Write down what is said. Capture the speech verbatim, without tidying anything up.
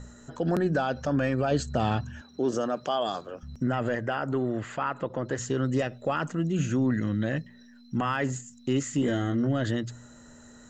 A comunidade também vai estar usando a palavra. Na verdade, o fato aconteceu no dia quatro de julho, né? Mas esse ano a gente